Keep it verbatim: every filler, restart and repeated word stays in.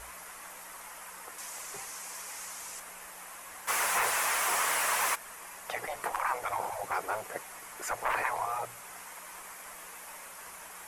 逆にポーランドの方がなんかそこら辺は